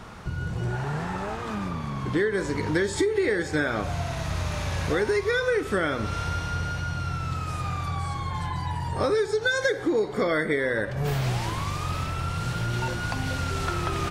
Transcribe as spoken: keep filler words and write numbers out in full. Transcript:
The deer doesn't get... There's two deers now. Where are they coming from? Oh, there's another cool car here.